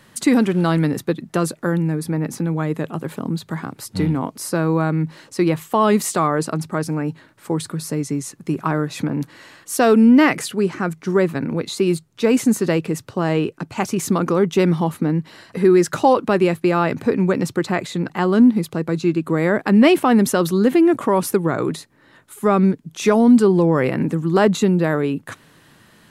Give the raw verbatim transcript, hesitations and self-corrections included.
It's two hundred nine minutes, but it does earn those minutes in a way that other films perhaps do mm. not. So, um, so yeah, five stars, unsurprisingly, for Scorsese's The Irishman. So next we have Driven, which sees Jason Sudeikis play a petty smuggler, Jim Hoffman, who is caught by the F B I and put in witness protection. Ellen, who's played by Judy Greer, and they find themselves living across the road from John DeLorean, the legendary